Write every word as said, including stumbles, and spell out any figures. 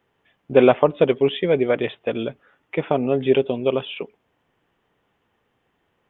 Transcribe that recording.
Della forza repulsiva di varie stelle, che fanno il girotondo lassù.